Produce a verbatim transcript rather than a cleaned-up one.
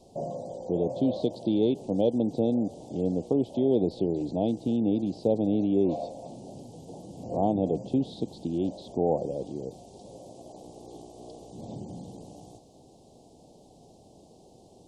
with a two sixty-eight from Edmonton in the first year of the series, nineteen eighty-seven eighty-eight. Ron had a two sixty-eight score that year.